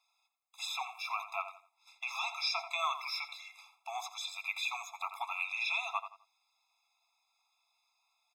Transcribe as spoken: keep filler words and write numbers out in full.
qui sont sur la table. Il faudrait que chacun, tous ceux qui pensent que ces élections sont à prendre à la légère,